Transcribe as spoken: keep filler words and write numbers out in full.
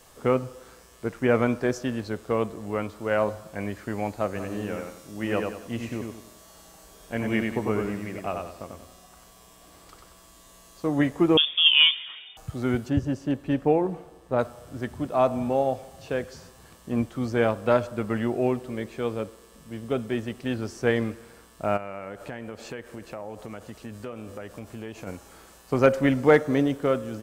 code, but we haven't tested if the code runs well and if we won't have any uh, weird issue. And we probably will have some. So we could also to the G C C people that they could add more checks into their dash W all to make sure that we've got basically the same uh, kind of checks which are automatically done by compilation. So that will break many code using